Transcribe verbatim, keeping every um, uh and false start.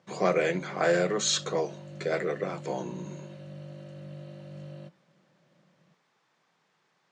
chwarae'n nghae'r ysgol ger yr afon.